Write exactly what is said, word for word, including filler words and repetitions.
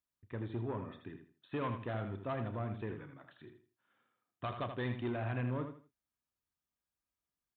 Kävisi huonosti, se on käynyt aina vain selvemmäksi. Takapenkillä hänen